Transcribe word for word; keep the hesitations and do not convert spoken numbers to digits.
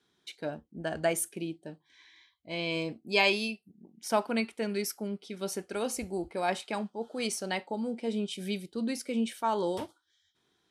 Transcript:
Da, da escrita. É, e aí, só conectando isso com o que você trouxe, Gu, que eu acho que é um pouco isso, né? Como que a gente vive tudo isso que a gente falou